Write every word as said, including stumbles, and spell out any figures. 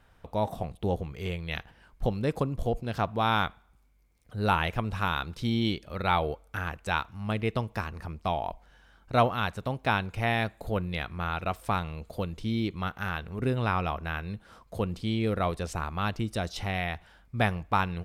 แล้วก็ของตัวผมเองเนี่ยผมได้ค้นพบนะครับว่าหลายคำถามที่เราอาจจะไม่ได้ต้องการคำตอบเราอาจจะต้องการแค่คนเนี่ยมารับฟังคนที่มาอ่านเรื่องราวเหล่านั้นคนที่เราจะสามารถที่จะแชร์แบ่งปัน